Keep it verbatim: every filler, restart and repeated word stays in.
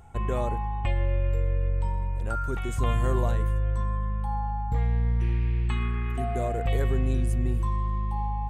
My daughter, and I put this on her life. If your daughter ever needs me,